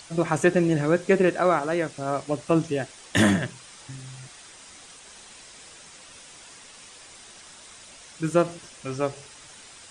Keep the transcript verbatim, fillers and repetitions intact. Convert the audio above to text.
برضه حسيت ان الهوايات كترت قوي عليا فبطلت يعني. بالظبط بالظبط.